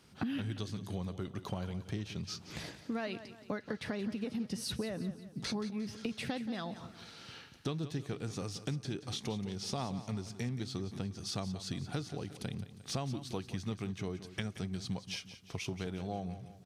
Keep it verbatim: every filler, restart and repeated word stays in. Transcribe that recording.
and who doesn't go on about requiring patience. Right, or, or trying to get him to swim or use a treadmill. The Undertaker is as into astronomy as Sam and is envious of the things that Sam will see in his lifetime. Sam looks like he's never enjoyed anything as much for so very long.